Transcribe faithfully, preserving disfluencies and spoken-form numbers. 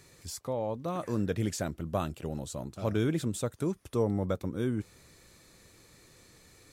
skada under till exempel bankrån och sånt. Ja. Har du liksom sökt upp dem och bett dem ut?